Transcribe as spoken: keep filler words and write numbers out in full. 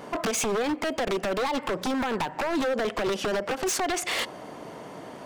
presidente territorial Coquimbo Andacollo del Colegio de Profesores,